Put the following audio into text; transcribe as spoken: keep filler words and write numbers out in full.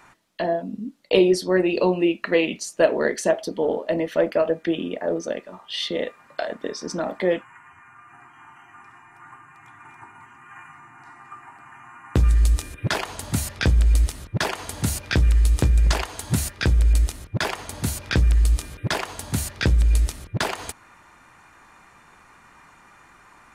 um, A's were the only grades that were acceptable, and if I got a B, I was like, oh shit, uh, this is not good.